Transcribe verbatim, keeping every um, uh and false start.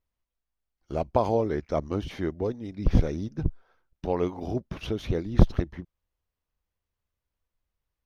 La parole est à Monsieur Bouanili Saïd, pour le groupe socialiste républicain.